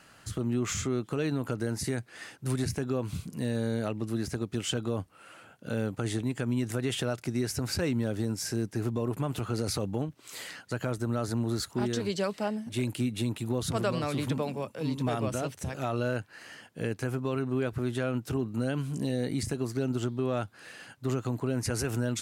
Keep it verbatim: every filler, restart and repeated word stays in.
Już kolejną kadencję dwudziestego albo dwudziestego pierwszego października minie dwadzieścia lat, kiedy jestem w Sejmie, a więc tych wyborów mam trochę za sobą. Za każdym razem uzyskuję... A czy widział pan? Dzięki, dzięki głosom Podobną liczbą liczbę mandat, głosów, tak. Ale te wybory były, jak powiedziałem, trudne i z tego względu, że była duża konkurencja zewnętrzna,